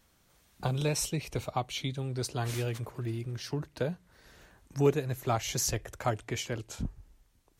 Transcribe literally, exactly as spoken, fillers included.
Anlässlich der Verabschiedung des langjährigen Kollegen Schulte wurde eine Flasche Sekt kaltgestellt.